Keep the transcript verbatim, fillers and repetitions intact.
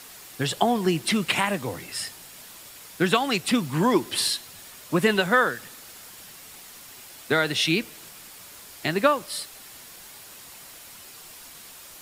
There's only two categories. There's only two groups within the herd. There are the sheep and the goats.